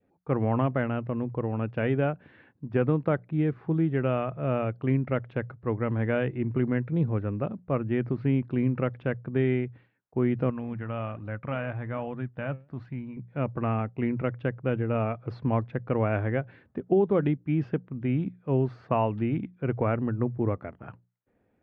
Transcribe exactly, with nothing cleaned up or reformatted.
ਕਰਵਾਉਣਾ ਪੈਣਾ, ਤੁਹਾਨੂੰ ਕਰਵਾਉਣਾ ਚਾਹੀਦਾ ਜਦੋਂ ਤੱਕ ਕਿ ਇਹ ਫੁੱਲੀ ਜਿਹੜਾ ਕਲੀਨ ਟਰੱਕ ਚੈੱਕ ਪ੍ਰੋਗਰਾਮ ਹੈਗਾ ਇੰਪਲੀਮੈਂਟ ਨਹੀਂ ਹੋ ਜਾਂਦਾ। ਪਰ ਜੇ ਤੁਸੀਂ ਕਲੀਨ ਟਰੱਕ ਚੈੱਕ ਦੇ ਕੋਈ ਤੁਹਾਨੂੰ ਜਿਹੜਾ ਲੈਟਰ ਆਇਆ ਹੈਗਾ ਉਹਦੇ ਤਹਿਤ ਤੁਸੀਂ ਆਪਣਾ ਕਲੀਨ ਟਰੱਕ ਚੈੱਕ ਦਾ ਜਿਹੜਾ ਸਮੌਗ ਚੈੱਕ ਕਰਵਾਇਆ ਹੈਗਾ ਅਤੇ ਉਹ ਤੁਹਾਡੀ ਪੀ ਸਿਪ ਦੀ ਉਸ ਸਾਲ ਦੀ ਰਿਕੁਆਇਰਮੈਂਟ ਨੂੰ ਪੂਰਾ ਕਰਦਾ।